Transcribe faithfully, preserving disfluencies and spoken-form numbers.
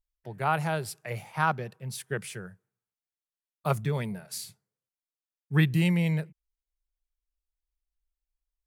Well, God has a habit in Scripture of doing this, redeeming